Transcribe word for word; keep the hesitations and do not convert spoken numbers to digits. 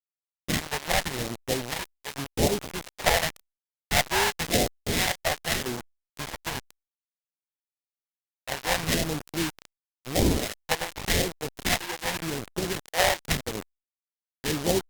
They wrote